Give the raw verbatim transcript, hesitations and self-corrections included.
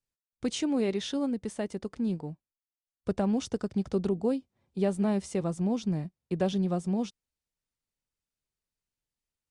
Почему я решила написать эту книгу? Потому что, как никто другой, я знаю все возможные и даже невозможные